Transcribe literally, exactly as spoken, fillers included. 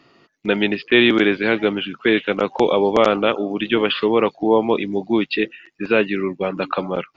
na Minisiteri y'Uburezi hagamijwe kwerekana ko abo bana uburyo bashobora kubamo impuguke zizagirira u Rwanda akamaro.